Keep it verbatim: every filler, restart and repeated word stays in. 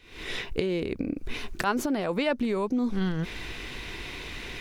Øh, grænserne er jo ved at blive åbnet. Mm.